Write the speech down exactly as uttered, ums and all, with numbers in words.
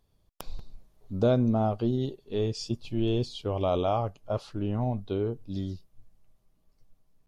Dannemarie est située sur la Largue, affluent de l'Ill.